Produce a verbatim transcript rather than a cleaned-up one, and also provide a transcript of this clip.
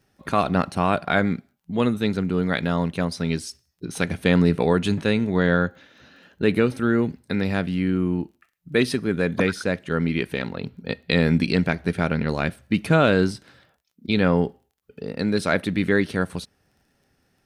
Caught, not taught. I'm one of the things I'm doing right now in counseling is it's like a family of origin thing where they go through and they have you basically they dissect your immediate family and the impact they've had on your life because, you know, and this I have to be very careful.